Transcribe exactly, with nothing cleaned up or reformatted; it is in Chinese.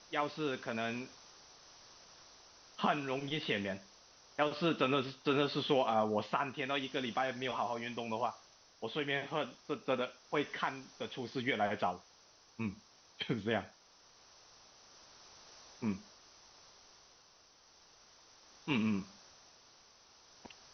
要是可能很容易显眠。要是真的是真的是说啊、呃，我三天到一个礼拜没有好好运动的话，我睡眠会这真的会看得出是越来越糟。嗯，就是这样。嗯。嗯嗯。